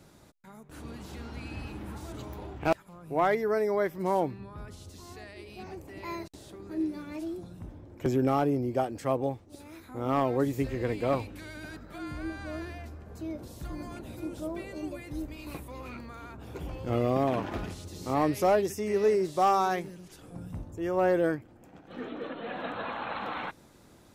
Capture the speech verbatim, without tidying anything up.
How could you leave so How, why are you running away from home? Uh, I'm naughty. Because you're naughty and you got in trouble? Yeah. Oh, where do you think you're going to go? I'm going to go, to, to go in the beach. Oh. oh, I'm sorry to see you leave. Bye. See you later.